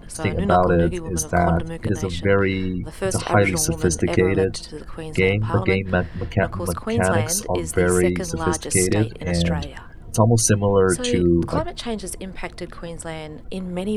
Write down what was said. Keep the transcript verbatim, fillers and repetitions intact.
So thing about it is that it is a very it's a highly sophisticated game. The game me mecha mechanics are very sophisticated, and it's almost similar so to climate change has impacted Queensland in many